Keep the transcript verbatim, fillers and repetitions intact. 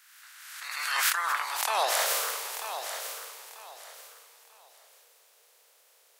No problem at all.